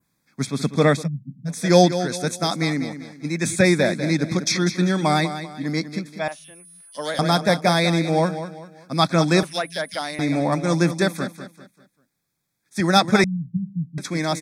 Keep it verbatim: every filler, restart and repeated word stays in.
We're supposed to put ourselves, that's the old Chris, that's not me anymore. You need to say that. You need to put truth in your mind. You need to make confession. All right, I'm not that guy anymore. I'm not going to live like that guy anymore. I'm going to live different. See, we're not putting between us